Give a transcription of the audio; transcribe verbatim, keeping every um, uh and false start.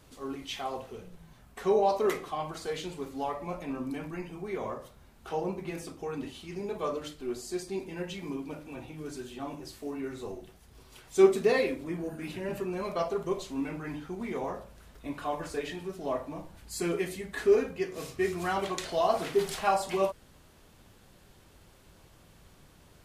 Early Childhood. Co-author of Conversations with Larkma and Remembering Who We Are, Cullen began supporting the healing of others through assisting Energy Movement when he was as young as four years old. So today, we will be hearing from them about their books, Remembering Who We Are and Conversations with Larkma. So if you could, give a big round of applause, a big house welcome.